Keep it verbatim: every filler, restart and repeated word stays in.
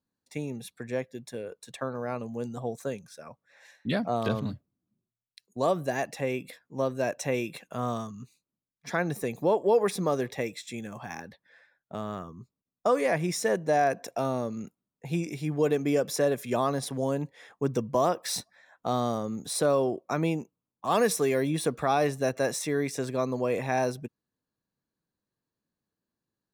teams projected to to turn around and win the whole thing. So yeah, um, definitely. Love that take. Love that take. Um, trying to think what what were some other takes Gino had. Um, oh yeah, he said that um, he he wouldn't be upset if Giannis won with the Bucks. Um, so I mean, honestly, are you surprised that that series has gone the way it has?